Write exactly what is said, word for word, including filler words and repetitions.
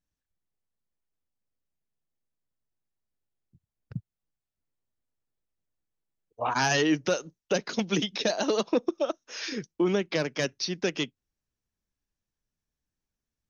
Ay, está, está complicado. Una carcachita que